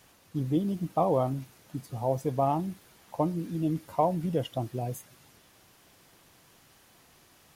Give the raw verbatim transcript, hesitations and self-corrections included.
Die wenigen Bauern, die zu Hause waren, konnten ihnen kaum Widerstand leisten.